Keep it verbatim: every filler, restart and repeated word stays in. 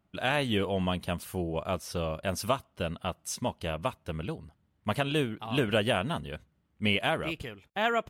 är ju om man kan få alltså ens vatten att smaka vattenmelon. Man kan lura, ja. lura hjärnan ju med AirUp. Det är kul. AirUp